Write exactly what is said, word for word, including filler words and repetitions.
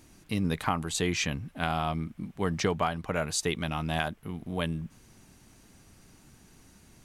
in the conversation, um, where Joe Biden put out a statement on that when